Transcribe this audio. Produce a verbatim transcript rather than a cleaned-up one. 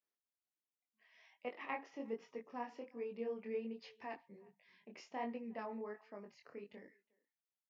It exhibits the classic radial drainage pattern, extending downward from its crater.